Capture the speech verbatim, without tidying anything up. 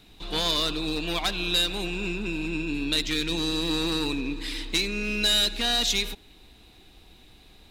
قالوا معلم مجنون إنا كاشف